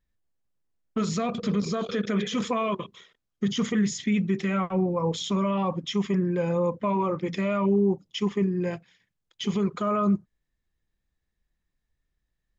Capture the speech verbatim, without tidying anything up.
بالظبط بالظبط، انت بتشوف اه بتشوف السبيد بتاعه او السرعه، بتشوف الباور بتاعه، بتشوف ال... بتشوف الكرنت.